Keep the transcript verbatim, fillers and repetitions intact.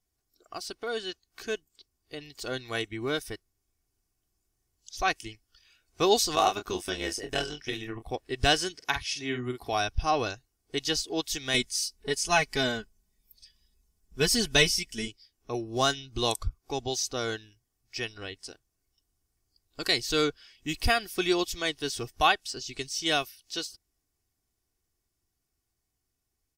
I suppose it could in its own way be worth it. Slightly. But also the other cool thing is it doesn't really require, it doesn't actually require power. It just automates. It's like a, this is basically a one block cobblestone generator. Okay, so you can fully automate this with pipes. As you can see, I've just